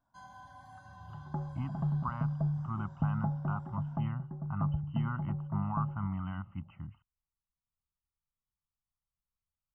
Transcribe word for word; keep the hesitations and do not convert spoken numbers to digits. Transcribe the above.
It spread through the planet's atmosphere and obscured its more familiar features.